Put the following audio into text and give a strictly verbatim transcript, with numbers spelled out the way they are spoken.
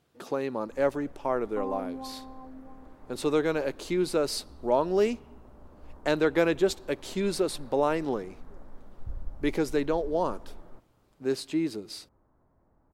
claim on every part of their lives. And so they're going to accuse us wrongly, and they're going to just accuse us blindly because they don't want this Jesus.